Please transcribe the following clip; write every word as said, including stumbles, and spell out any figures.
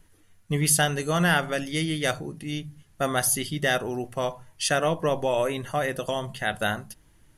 نویسندگان اولیهی یهودی و مسیحی در اروپا شراب را با آیینها ادغام کردند.